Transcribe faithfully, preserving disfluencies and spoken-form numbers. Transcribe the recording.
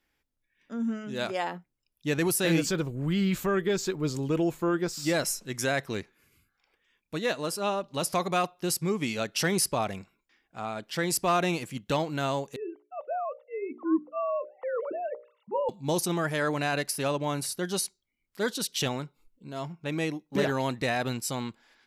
Mm-hmm. Yeah. Yeah. Yeah, they would say... And instead of wee Fergus, it was little Fergus. Yes, exactly. But yeah, let's uh let's talk about this movie, uh, Trainspotting. Uh, Trainspotting, if you don't know... It is about a group of heroin addicts. Most of them are heroin addicts. The other ones, they're just they're just chilling. You know, they may later yeah. on dab in some